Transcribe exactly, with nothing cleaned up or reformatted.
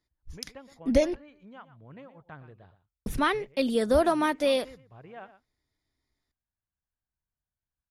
Then Guzmán, Eliodoro Mate